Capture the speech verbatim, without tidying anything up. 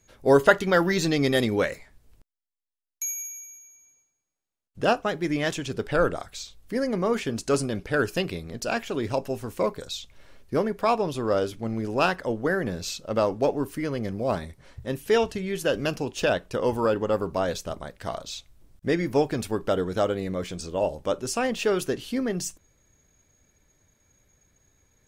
or affecting my reasoning in any way. That might be the answer to the paradox. Feeling emotions doesn't impair thinking, it's actually helpful for focus. The only problems arise when we lack awareness about what we're feeling and why, and fail to use that mental check to override whatever bias that might cause. Maybe Vulcans work better without any emotions at all, but the science shows that humans